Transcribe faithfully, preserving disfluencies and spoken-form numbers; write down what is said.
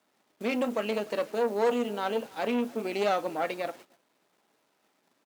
மீண்டும் பள்ளிகள் திறப்பு ஓரிரு நாளில் அறிவிப்பு வெளியாகும் அப்படிங்கிற